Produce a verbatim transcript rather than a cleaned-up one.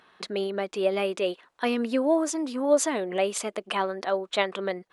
"Me, my dear lady, I am yours and yours only," said the gallant old gentleman.